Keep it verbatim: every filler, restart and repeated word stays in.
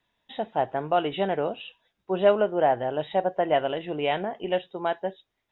Safata amb oli generós, poseu la dorada, la ceba tallada a la juliana i les tomates